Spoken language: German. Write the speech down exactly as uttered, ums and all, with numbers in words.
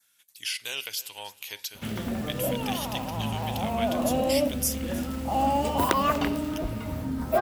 Die Schnellrestaurantkette wird verdächtigt, ihre Mitarbeiter zu bespitzeln.